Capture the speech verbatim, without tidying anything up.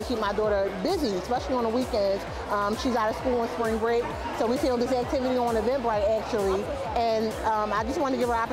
Keep my daughter busy, especially on the weekends. Um, she's out of school on spring break, so we filmed this activity on Eventbrite actually, and um, I just wanted to give her an opportunity